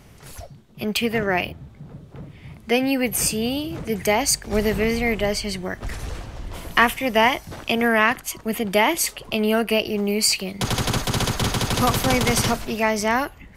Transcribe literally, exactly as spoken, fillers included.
and to the right. Then you would see the desk where the visitor does his work. After that, interact with the desk and you'll get your new skin. Hopefully this helped you guys out.